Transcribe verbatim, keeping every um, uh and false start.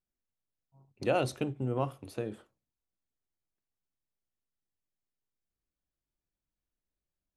Ja, das könnten wir machen, safe.